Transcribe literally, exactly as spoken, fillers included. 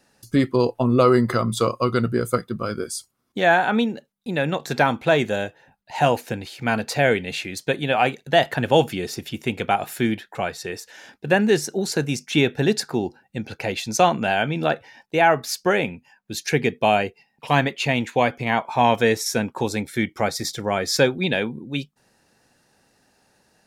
people on low incomes are, are going to be affected by this. Yeah, I mean, you know, not to downplay the health and humanitarian issues, but, you know, I, they're kind of obvious if you think about a food crisis. But then there's also these geopolitical implications, aren't there? I mean, like the Arab Spring was triggered by climate change wiping out harvests and causing food prices to rise. So, you know, we